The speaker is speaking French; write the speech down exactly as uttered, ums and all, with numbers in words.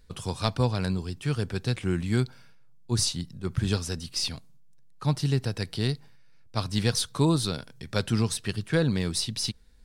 Notre rapport à la nourriture est peut-être le lieu aussi de plusieurs addictions. Quand il est attaqué par diverses causes, et pas toujours spirituelles, mais aussi psychiques,